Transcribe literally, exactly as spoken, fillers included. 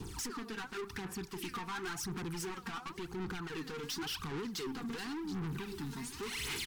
Psychoterapeutka certyfikowana, superwizorka, opiekunka merytoryczna szkoły. Dzień dobry. Dzień dobry, witam Państwa.